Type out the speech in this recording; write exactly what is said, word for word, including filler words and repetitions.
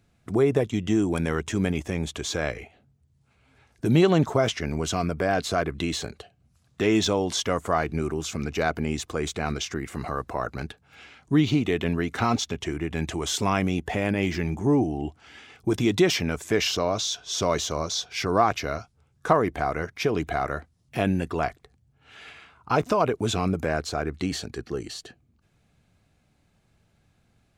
the way that you do when there are too many things to say. The meal in question was on the bad side of decent. Days-old stir-fried noodles from the Japanese place down the street from her apartment, reheated and reconstituted into a slimy Pan-Asian gruel with the addition of fish sauce, soy sauce, sriracha, curry powder, chili powder, and neglect. I thought it was on the bad side of decent, at least.